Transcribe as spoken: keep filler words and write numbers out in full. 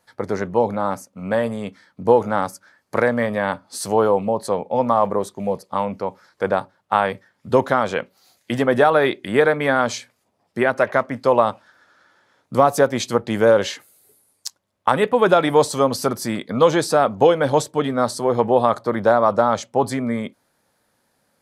Pretože Boh nás mení, Boh nás premenia svojou mocou. On má obrovskú moc a on to teda aj dokáže. Ideme ďalej. Jeremiáš, piata kapitola, dvadsiaty štvrtý verš. A nepovedali vo svojom srdci, nože sa bojme Hospodina svojho Boha, ktorý dáva dážď podzimný